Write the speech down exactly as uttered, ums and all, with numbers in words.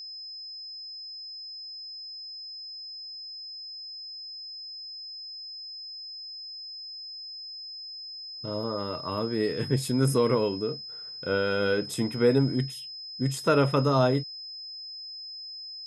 Aa, abi şimdi zor oldu. Ee, çünkü benim üç üç tarafa da ait